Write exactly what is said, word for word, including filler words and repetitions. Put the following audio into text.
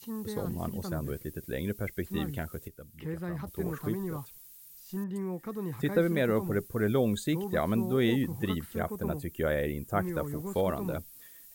Så om man, och sen då ett litet längre perspektiv kanske titta framåt årsskiftet. Tittar vi mer då på det, på det långsiktiga, men då är ju drivkrafterna tycker jag är intakta fortfarande.